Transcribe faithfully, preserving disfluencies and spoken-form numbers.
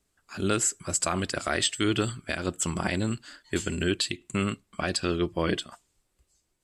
Alles, was damit erreicht würde, wäre zu meinen, wir benötigten weitere Gebäude.